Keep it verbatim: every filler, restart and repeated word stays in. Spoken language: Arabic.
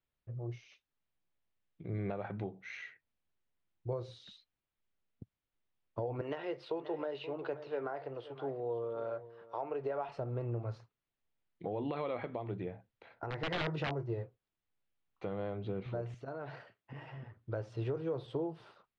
مش. ما بحبوش. بص، هو من ناحية صوته ماشي، ممكن اتفق معاك ان صوته آه، عمرو دياب احسن منه مثلا. والله ولا بحب عمرو دياب. انا كده كده ما بحبش عمرو دياب. تمام زي الفل. بس انا بس جورج وسوف